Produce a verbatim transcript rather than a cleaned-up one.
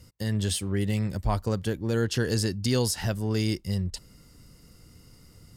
in just reading apocalyptic literature is it deals heavily in time.